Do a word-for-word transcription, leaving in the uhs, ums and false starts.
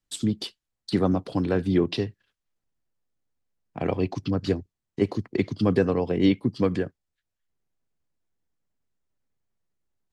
SMIC qui va m'apprendre la vie, ok? Alors écoute-moi bien. Écoute, écoute-moi bien dans l'oreille, écoute-moi bien.